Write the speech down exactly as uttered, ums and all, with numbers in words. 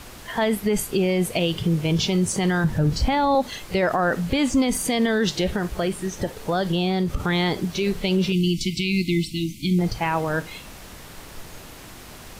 Because this is a convention center hotel, there are business centers, different places to plug in, print, do things you need to do. There's those in the tower.